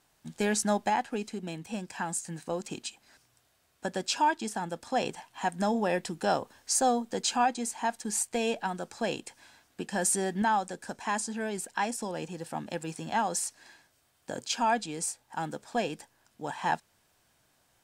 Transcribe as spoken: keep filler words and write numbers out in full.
There's no battery to maintain constant voltage. But the charges on the plate have nowhere to go, so the charges have to stay on the plate because uh, now the capacitor is isolated from everything else. The charges on the plate will have